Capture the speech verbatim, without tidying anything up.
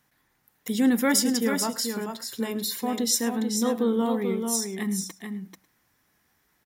The University, the University of Oxford, of Oxford claims forty-seven Nobel laureates and, and